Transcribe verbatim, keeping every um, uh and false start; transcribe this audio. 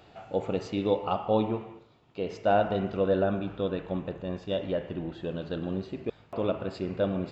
ofrecido apoyo que está dentro del ámbito de competencia y atribuciones del municipio. La presidenta municipal